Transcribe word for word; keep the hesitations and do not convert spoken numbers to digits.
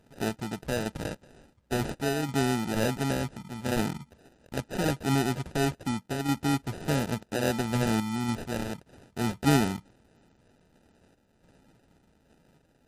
after the parapet. They're still doing the evidence of the van. The estimate is close to thirty-three percent of the van, you said, is doing.